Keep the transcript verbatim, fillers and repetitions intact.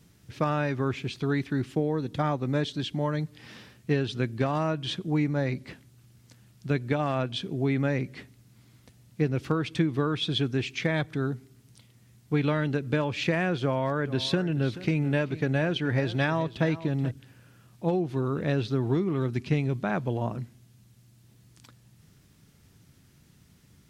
five, verses three through four. The title of the message this morning is The Gods We Make. The Gods We Make. In the first two verses of this chapter, we learn that Belshazzar, a descendant of King Nebuchadnezzar, has now taken over as the ruler of the king of Babylon.